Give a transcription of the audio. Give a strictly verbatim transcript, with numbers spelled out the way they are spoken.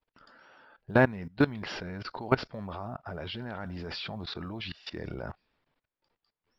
L'année deux mille seize correspondra à la généralisation de ce logiciel.